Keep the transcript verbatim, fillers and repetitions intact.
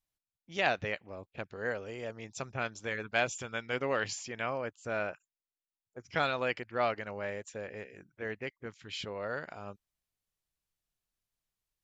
Yeah, they well, temporarily. I mean, sometimes they're the best and then they're the worst, you know? It's uh it's kind of like a drug in a way. It's a it, they're addictive for sure. Um